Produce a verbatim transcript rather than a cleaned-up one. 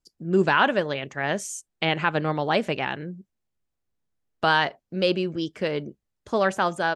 move out of Elantris and have a normal life again. But maybe we could pull ourselves up